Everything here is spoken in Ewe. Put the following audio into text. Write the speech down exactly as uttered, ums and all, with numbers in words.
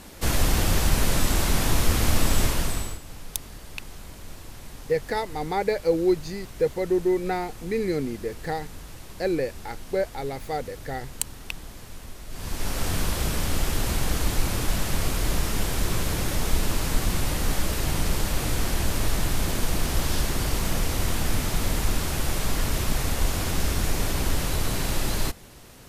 Ɖeka mama ɖe ewo dzi teƒeɖoɖo na miliɔni ɖeka ele akpe alafa ɖeka.